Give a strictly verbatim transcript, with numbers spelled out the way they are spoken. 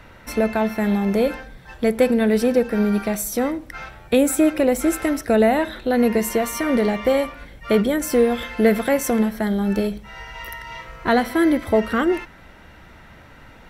local finlandais, les technologies de communication, ainsi que le système scolaire, la négociation de la paix et bien sûr le vrai sauna finlandais. À la fin du programme,